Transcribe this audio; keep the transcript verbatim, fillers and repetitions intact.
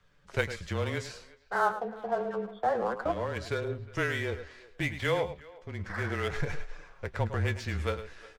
Thanks for joining us. Uh, thanks for having me on the show, Michael. No worries. It's a very uh, big job putting together a, a comprehensive uh,